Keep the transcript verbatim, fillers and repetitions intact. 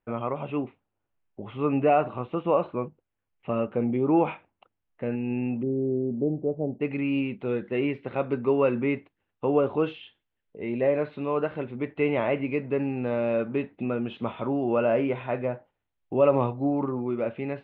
انا هروح اشوف، وخصوصا إن ده تخصصه اصلا. فكان بيروح، كان بي- بنت مثلا تجري ت- تلاقيه استخبت جوه البيت، هو يخش يلاقي نفسه ان هو دخل في بيت تاني عادي جدا، آه، بيت م- مش محروق ولا اي حاجة ولا مهجور، ويبقى فيه ناس